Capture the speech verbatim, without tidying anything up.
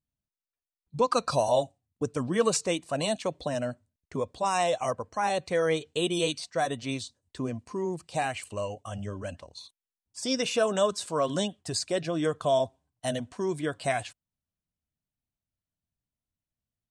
Book a call with the Real Estate Financial Planner to apply our proprietary eighty-eight strategies to improve cash flow on your rentals. See the show notes for a link to schedule your call and improve your cash flow.